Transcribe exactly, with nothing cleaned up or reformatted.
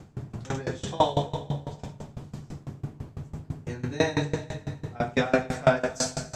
four inch tall, and then I've got to cut